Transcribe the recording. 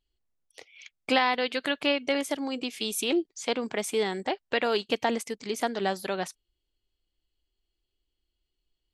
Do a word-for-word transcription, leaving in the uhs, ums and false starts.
Claro, yo creo que debe ser muy difícil ser un presidente, pero ¿y qué tal esté utilizando las drogas?